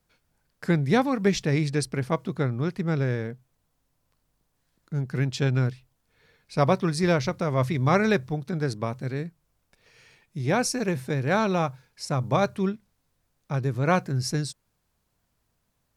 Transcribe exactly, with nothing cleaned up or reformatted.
Când ea vorbește aici despre faptul că în ultimele încrâncenări sabatul zilei a șaptea va fi marele punct în dezbatere, ea se referea la sabatul adevărat în sensul